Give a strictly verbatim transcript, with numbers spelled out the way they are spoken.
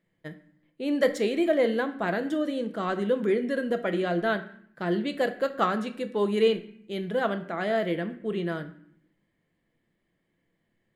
இந்த செய்திகள் எல்லாம் பரஞ்சோதியின் காதிலும் விழுந்திருந்தபடியால் தான் கல்வி கற்க காஞ்சிக்கு போகிறேன் என்று அவன் தாயாரிடம் கூறினான்.